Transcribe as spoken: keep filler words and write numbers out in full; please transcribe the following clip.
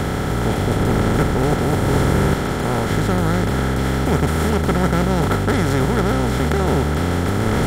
Oh, she's alright. I'm gonna flip it around all crazy. Where the hell did she go?